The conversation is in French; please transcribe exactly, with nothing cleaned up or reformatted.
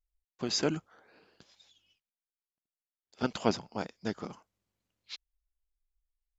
Seul? vingt-trois ans, ouais, d'accord.